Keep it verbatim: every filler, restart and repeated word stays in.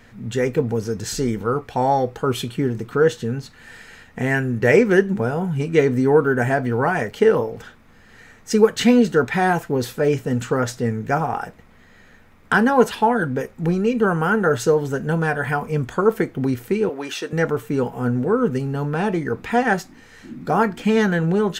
Jacob was a deceiver. Paul persecuted the Christians. And David, well, he gave the order to have Uriah killed. See, what changed their path was faith and trust in God. I know it's hard, but we need to remind ourselves that no matter how imperfect we feel, we should never feel unworthy. No matter your past, God can and will